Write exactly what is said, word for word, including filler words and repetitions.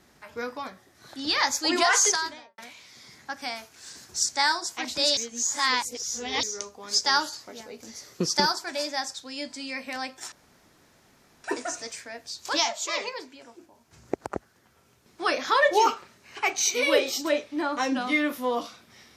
Rogue One. Yes, we, we just saw that. Okay. Styles for Days asks. Styles, yeah. Styles for Days asks, will you do your hair like it's the Trips? What? Yeah, sure. My hair is beautiful. Wait, how did what? you? I changed. Wait, wait, no, I'm no. beautiful.